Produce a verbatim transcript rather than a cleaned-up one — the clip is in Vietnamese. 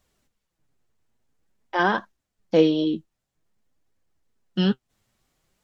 đó thì ừ,